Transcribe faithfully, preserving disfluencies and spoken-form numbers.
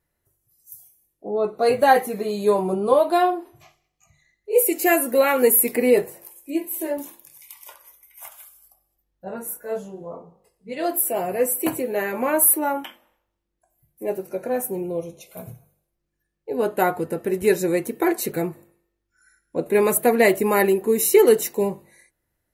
Вот, поедателей ее много. И сейчас главный секрет пиццы расскажу вам. Берется растительное масло. У меня тут как раз немножечко. И вот так вот придерживаете пальчиком. Вот прям оставляйте маленькую щелочку.